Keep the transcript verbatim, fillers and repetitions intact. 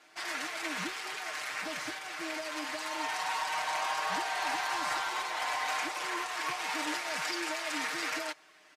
The champion, everybody. Yeah,